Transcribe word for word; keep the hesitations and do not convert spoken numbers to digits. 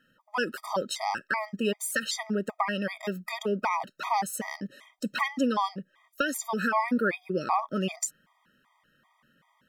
woke culture and the obsession with the binary of good or bad person, depending on, first of all, how angry you are on the internet.